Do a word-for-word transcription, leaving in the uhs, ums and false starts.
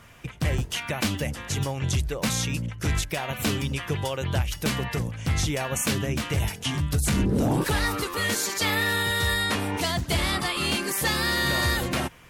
言い聞かせて自問自答し、口から不意にこぼれた一言、幸せでいてきっとずっとこれって不死じゃん、勝てない草